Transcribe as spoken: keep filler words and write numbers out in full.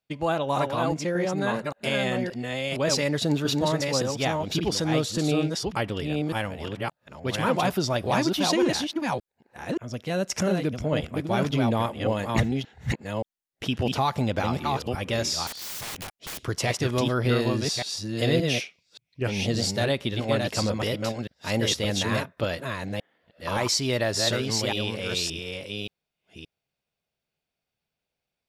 People had a lot of commentary on that, and Wes Anderson's response was, yeah, when people send those to me, I delete them. I don't want it. Which my wife was like, why would you say that? I was like, yeah, that's kind of a good point. Like, why would you not want no people talking about you? I guess he's protective over his image and his aesthetic. He didn't want to become a bit. I understand that, but I see it as certainly a